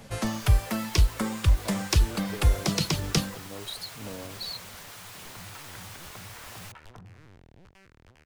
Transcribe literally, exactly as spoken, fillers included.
Most noise.